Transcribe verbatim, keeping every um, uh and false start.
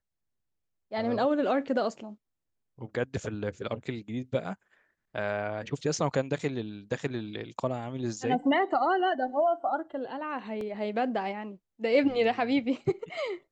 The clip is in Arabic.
يعني من اه. اول الارك ده اصلا. وبجد في ال... في الارك الجديد بقى، آه شفتي اصلا وكان داخل ال... داخل ال- القلعه عامل انا ازاي؟ سمعت اه لا ده هو في ارك القلعة هي... هيبدع يعني، ده ابني ده حبيبي.